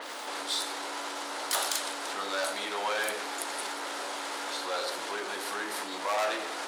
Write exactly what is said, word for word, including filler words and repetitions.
Just turn that meat away so that's completely free from the body.